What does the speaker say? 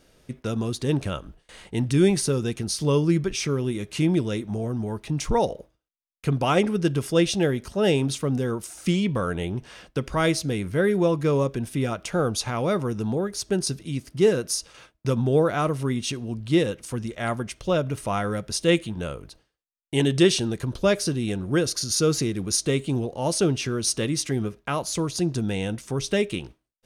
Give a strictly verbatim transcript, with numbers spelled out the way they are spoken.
the most income. In doing so, they can slowly but surely accumulate more and more control. Combined with the deflationary claims from their fee burning, the price may very well go up in fiat terms. However, the more expensive E T H gets, the more out of reach it will get for the average pleb to fire up a staking node. In addition, the complexity and risks associated with staking will also ensure a steady stream of outsourcing demand for staking.